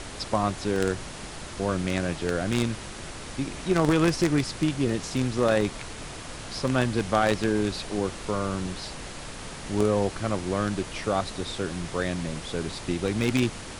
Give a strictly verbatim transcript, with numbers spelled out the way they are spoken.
sponsor or a manager. I mean, you know, realistically speaking, it seems like sometimes advisors or firms will kind of learn to trust a certain brand name, so to speak. Like maybe